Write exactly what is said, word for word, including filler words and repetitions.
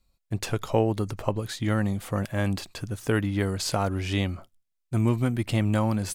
and took hold of the public's yearning for an end to the thirty-year Assad regime. The movement became known as